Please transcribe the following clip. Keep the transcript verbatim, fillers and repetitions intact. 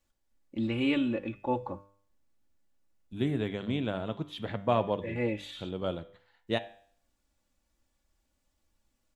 اللي هي ال- الكاكا. ليه؟ ده جميله، انا كنتش بحبها برضو. بحبهاش. خلي بالك. يعني